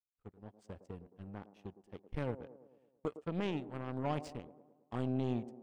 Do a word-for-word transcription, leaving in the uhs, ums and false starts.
put an offset in, and that should take care of it. But for me, when I'm writing, I need